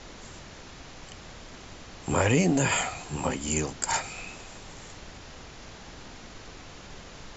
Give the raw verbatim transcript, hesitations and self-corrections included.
марина могилка.